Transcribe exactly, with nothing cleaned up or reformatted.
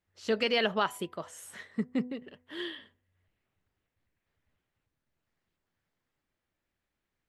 Yo quería los básicos.